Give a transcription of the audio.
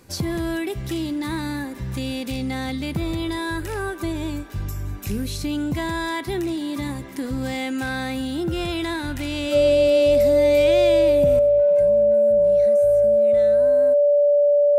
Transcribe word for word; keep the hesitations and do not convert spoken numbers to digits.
छोड़ के ना तेरे नाल रहना होवे, तू श्रृंगार मेरा तू है माई गहना वे है।